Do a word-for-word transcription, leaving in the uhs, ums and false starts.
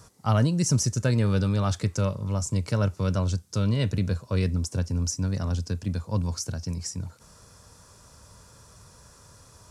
Ale nikdy som si to tak neuvedomil, až keď to vlastne Keller povedal, že to nie je príbeh o jednom stratenom synovi, ale že to je príbeh o dvoch stratených synoch.